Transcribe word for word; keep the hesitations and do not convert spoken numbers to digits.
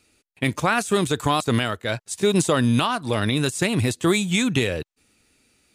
In classrooms across America, students are not learning the same history you did.